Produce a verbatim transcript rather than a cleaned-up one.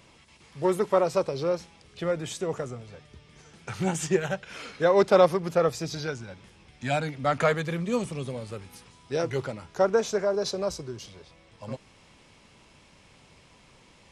Bozluk parası atacağız. Kime düştü o kazanacak. Nasıl ya? Ya o tarafı bu tarafı seçeceğiz yani. Yani ben kaybederim diyor musun o zaman Zabit? Ya Gökhan'a. Kardeşle kardeşle nasıl dövüşeceğiz? Ama